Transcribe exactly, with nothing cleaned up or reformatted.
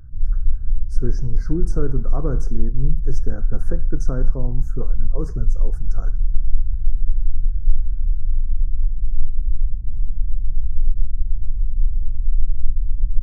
Zwischen Schulzeit und Arbeitsleben ist der perfekte Zeitraum für einen Auslandsaufenthalt.